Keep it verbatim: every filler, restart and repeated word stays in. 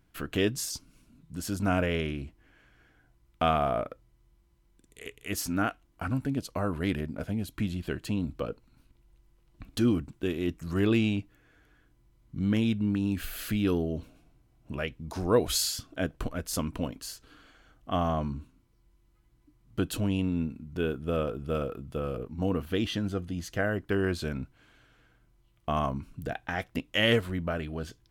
for kids. This is not a, uh, it's not, I don't think it's R rated. I think it's P G thirteen, but dude, it really made me feel like gross at, at some points. Um, between the, the, the, the motivations of these characters and, um, the acting, everybody was